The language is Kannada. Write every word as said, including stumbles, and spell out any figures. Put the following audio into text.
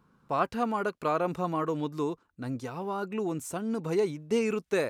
ಪಾಠ ಮಾಡಕ್ ಪ್ರಾರಂಭ ಮಾಡೋ ಮೊದ್ಲು ನಂಗ್ ಯಾವಾಗ್ಲೂ ಒಂದ್ ಸಣ್ಣ್ ಭಯ ಇದ್ದೇ ಇರುತ್ತೆ.